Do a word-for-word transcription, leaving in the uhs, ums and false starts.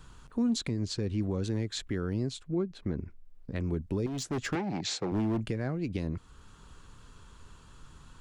Coonskin said he was an experienced woodsman and would blaze the trees so we would get out again.